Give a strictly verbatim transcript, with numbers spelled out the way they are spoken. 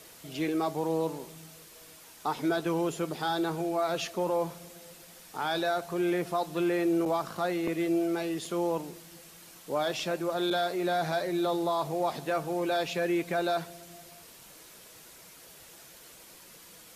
الحج المبرور، أحمده سبحانه وأشكره على كل فضل وخير ميسور، وأشهد أن لا إله إلا الله وحده لا شريك له